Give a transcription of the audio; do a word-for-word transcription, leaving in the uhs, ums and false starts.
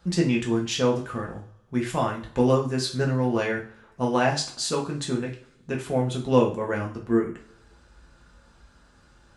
Continue to unshell the kernel. We find, below this mineral layer, a last silken tunic that forms a globe around the brood.